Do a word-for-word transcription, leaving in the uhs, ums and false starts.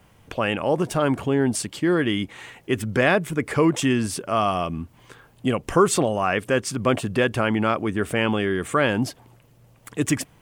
playing all the time clearing security. It's bad for the coach's, um, you know, personal life. That's a bunch of dead time. You're not with your family or your friends. It's ex-